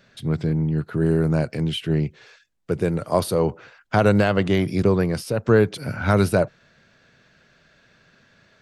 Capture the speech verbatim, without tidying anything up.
within your career in that industry, but then also how to navigate building a separate, how does that